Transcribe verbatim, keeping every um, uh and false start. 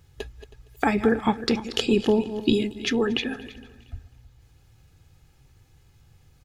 Fiber optic cable via Georgia.